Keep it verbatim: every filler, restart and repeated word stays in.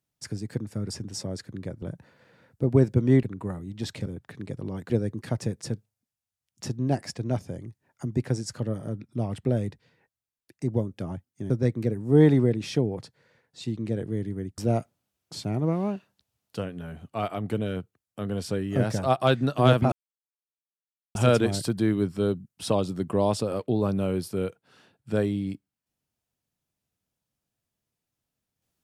It's because it couldn't photosynthesize, couldn't get that. But with Bermudan grow, you just kill it, couldn't get the light. They can cut it to to next to nothing, and because it's got a, a large blade, it won't die. You know, so they can get it really, really short, so you can get it really, really. Does that sound about right? Don't know. I, I'm gonna I'm gonna say yes. Okay. I I, I haven't heard it's to do with the size of the grass. All I know is that they